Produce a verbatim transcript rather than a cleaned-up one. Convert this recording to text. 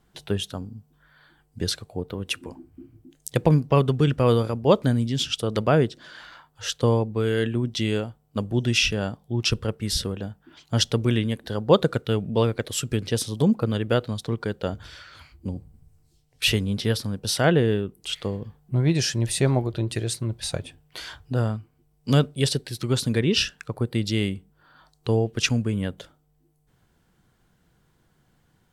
То есть там без какого-то типа... Я помню, правда, были, правда, работы, наверное, единственное, что добавить, чтобы люди на будущее лучше прописывали. Потому что были некоторые работы, которые была какая-то суперинтересная задумка, но ребята настолько это, ну, вообще неинтересно написали, что... Ну, видишь, не все могут интересно написать. Да. Но если ты, с другой стороны, горишь какой-то идеей, то почему бы и нет?